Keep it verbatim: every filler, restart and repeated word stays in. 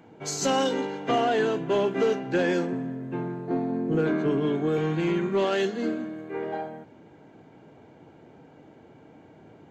Sang high above the dale, little Willie Riley